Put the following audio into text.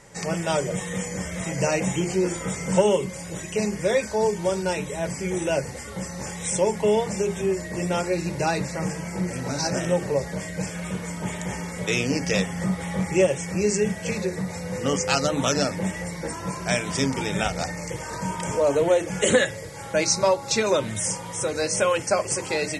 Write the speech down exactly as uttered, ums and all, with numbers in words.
one Naga. He died due to cold. It became very cold one night after you left. So cold that the Naga, he died from having no cloth. Being eaten. Yes, he is treated. No sadhan bhajan and simply Naga. Well, the way they smoke chillums, so they're so intoxicated